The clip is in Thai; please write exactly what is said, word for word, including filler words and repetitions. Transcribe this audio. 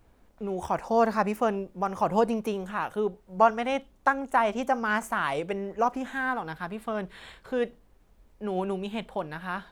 หนูขอโทษค่ะพี่เฟิร์นบอลขอโทษจริงๆค่ะคือบอลไม่ได้ตั้งใจที่จะมาสายเป็นรอบที่ห้าหรอกนะคะพี่เฟิร์นคือหนูหนูมีเหตุผลนะคะ